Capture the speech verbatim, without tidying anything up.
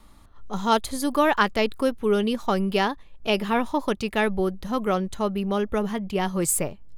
হঠ যোগৰ আটাইতকৈ পুৰণি সংজ্ঞা এঘাৰ শ শতিকাৰ বৌদ্ধ গ্ৰন্থ বিমলপ্ৰভাত দিয়া হৈছে।